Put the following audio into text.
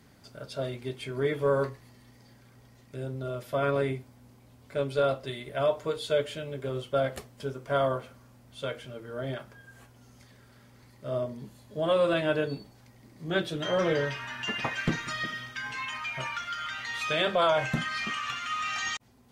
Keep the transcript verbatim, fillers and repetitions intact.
So that's how you get your reverb. Then uh, finally comes out the output section that goes back to the power section of your amp. Um, one other thing I didn't mention earlier, stand by.